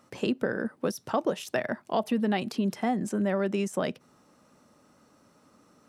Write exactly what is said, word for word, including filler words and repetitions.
paper was published there all through the nineteen tens. And there were these like